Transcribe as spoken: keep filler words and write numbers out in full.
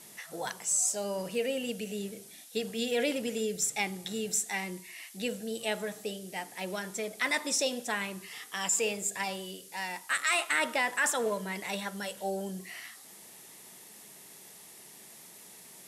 was. So he really believed, he, he really believes and gives and give me everything that I wanted. And at the same time, uh, since I, uh, I, I got, as a woman, I have my own